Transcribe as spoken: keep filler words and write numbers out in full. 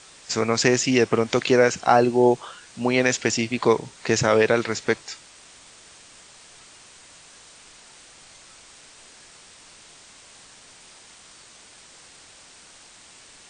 O no sé si de pronto quieras algo muy en específico que saber al respecto.